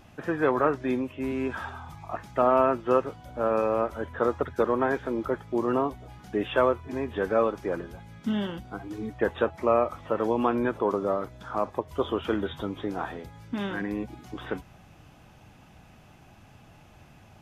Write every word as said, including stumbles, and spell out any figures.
message एवढाच देईन की आता जर खरं तर करोना हे संकट पूर्ण देशावरती नाही जगावरती आलेलं आहे आणि त्याच्यातला सर्वमान्य तोडगा हा फक्त सोशल डिस्टन्सिंग आहे आणि